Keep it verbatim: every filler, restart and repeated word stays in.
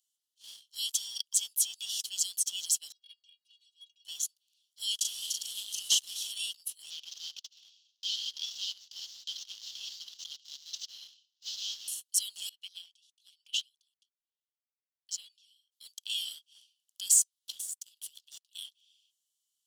Heute sind sie nicht wie sonst jedes Wochenende in Wiener gewesen. Heute ist eine durchschnittliche Regenfläche. Sonja beleidigt ihren Geschirrträger. Sonja und er, das passt einfach nicht mehr.